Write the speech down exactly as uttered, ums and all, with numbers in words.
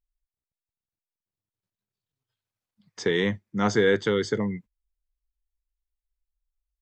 Sí, no, sí, de hecho hicieron,